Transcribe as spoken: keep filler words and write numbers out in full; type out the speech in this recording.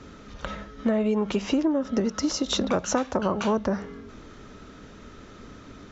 новинки фильмов две тысячи двадцатого года